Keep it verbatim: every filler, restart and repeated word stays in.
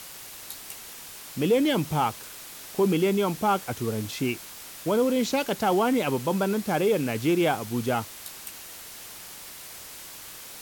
Millennium Park ko Millennium Park a turance wani wurin shakatawa ne a babban birnin tarayyar Najeriya Abuja.